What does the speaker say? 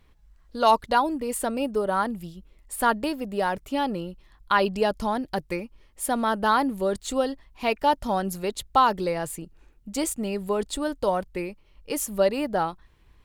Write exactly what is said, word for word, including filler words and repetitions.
lockdown ਦੇ ਸਮੇਂ ਦੌਰਾਨ ਵੀ ਸਾਡੇ ਵਿਦਿਆਰਥੀਆਂ ਨੇ ਆਈਡੀਆ-ਥੌਨ ਅਤੇ ਸਮਾਧਾਨ ਵਰਚੁਅਲ ਹੈਕਾਥੌਨਸ ਵਿੱਚ ਭਾਗ ਲਿਆ ਸੀ, ਜਿਸ ਨੇ ਵਰਚੁਅਲ ਤੌਰ ਤੇ ਇਸ ਵਰ੍ਹੇ ਦਾ